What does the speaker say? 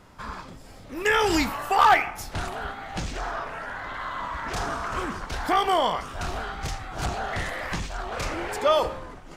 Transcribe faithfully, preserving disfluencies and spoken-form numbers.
Now we fight! Come on! Let's go!